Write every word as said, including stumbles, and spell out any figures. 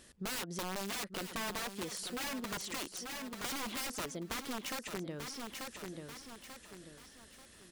Mobs in New York and Philadelphia swarmed the streets, burning houses and breaking church windows.